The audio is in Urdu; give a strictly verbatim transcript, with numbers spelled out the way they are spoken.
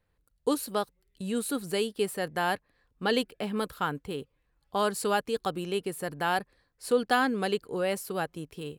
اس وقت یوسف زئی کے سردار ملک احمد خان تھے اور سواتی قبیلے کے سردار سلطان ملک اویس سواتی تھے ۔